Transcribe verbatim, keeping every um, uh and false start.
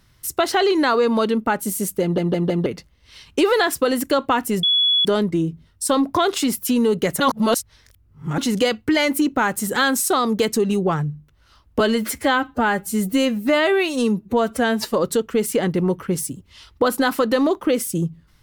especially now wey modern party system dem dem dem dead. Even as political parties don dey, some countries still no get am. Most countries get plenty parties and some get only one. Political parties dey very important for autocracy and democracy, but na for democracy